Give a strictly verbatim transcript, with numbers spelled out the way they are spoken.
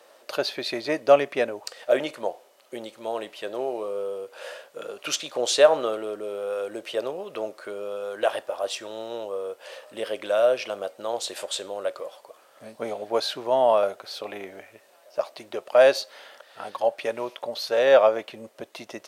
très spécialisé dans les pianos. Ah, uniquement. Uniquement les pianos, euh, euh, tout ce qui concerne le, le, le piano, donc euh, la réparation, euh, les réglages, la maintenance et forcément l'accord, quoi. Oui, on voit souvent euh, sur les articles de presse un grand piano de concert avec une petite